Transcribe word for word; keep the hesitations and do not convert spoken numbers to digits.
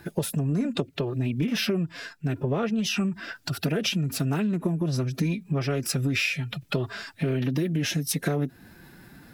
основним, тобто найбільшим, найповажнішим, то в Туреччині національний конкурс завжди вважається вище. Тобто людей більше цікавить